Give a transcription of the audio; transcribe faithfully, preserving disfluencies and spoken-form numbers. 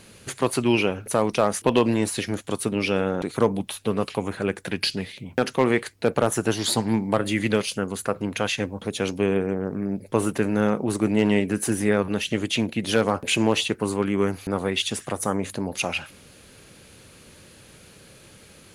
w procedurze cały czas. Podobnie jesteśmy w procedurze tych robót dodatkowych elektrycznych. I aczkolwiek te prace też już są bardziej widoczne w ostatnim czasie, bo chociażby pozytywne uzgodnienie i decyzje odnośnie wycinki drzewa przy moście pozwoliły na wejście z pracami w tym obszarze.